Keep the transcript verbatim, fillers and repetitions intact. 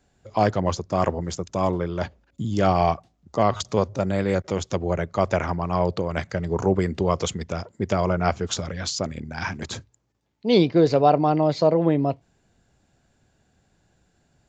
aikamoista tarvomista tallille. Ja kaksituhattaneljätoista vuoden Caterhaman auto on ehkä niin kuin ruvin tuotos, mitä, mitä olen F yksi -sarjassa niin nähnyt. Niin, kyllä se varmaan noissa rumimmat